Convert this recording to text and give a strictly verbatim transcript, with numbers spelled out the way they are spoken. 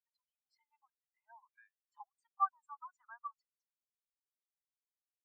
좀 실리고 있는데요. 네. 정치권에서도 재발 방식이